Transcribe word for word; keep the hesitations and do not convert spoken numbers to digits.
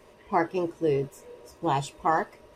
Park includes Splash Park,